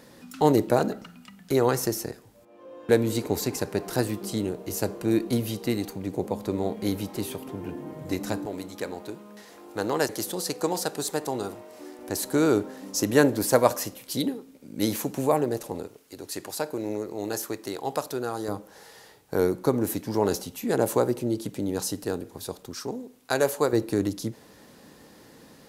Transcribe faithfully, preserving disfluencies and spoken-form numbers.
en EHPAD et en S S R. La musique, on sait que ça peut être très utile et ça peut éviter des troubles du comportement et éviter surtout de, des traitements médicamenteux. Maintenant, la question, c'est comment ça peut se mettre en œuvre. Parce que c'est bien de savoir que c'est utile, mais il faut pouvoir le mettre en œuvre. Et donc c'est pour ça qu'on a souhaité, en partenariat, euh, comme le fait toujours l'Institut, à la fois avec une équipe universitaire du professeur Touchon, à la fois avec euh, l'équipe